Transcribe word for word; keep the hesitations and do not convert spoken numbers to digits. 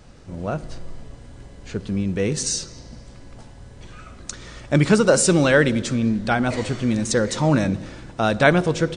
on the left, tryptamine base. And because of that similarity between dimethyltryptamine and serotonin, uh, dimethyltryptamine